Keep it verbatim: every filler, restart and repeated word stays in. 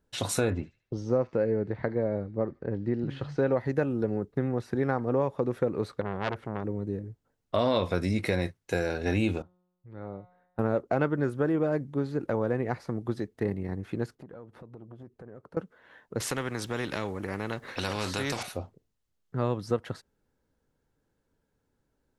الشخصية دي. بالظبط ايوه، دي حاجة بر... دي الشخصية الوحيدة اللي م- اتنين ممثلين عملوها وخدوا فيها الأوسكار، انا عارف المعلومة دي يعني. اه، فدي كانت آه، غريبة. اه. انا انا بالنسبة لي بقى الجزء الاولاني احسن من الجزء التاني، يعني في ناس كتير قوي بتفضل الجزء التاني اكتر، بس انا بالنسبة لي الاول، يعني انا الأول ده شخصية. تحفة. اه بالظبط.